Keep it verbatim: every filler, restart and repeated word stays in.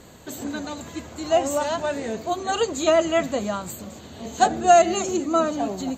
alıp gittilerse onların ciğerleri de yansın. Hep böyle ihmalcilik.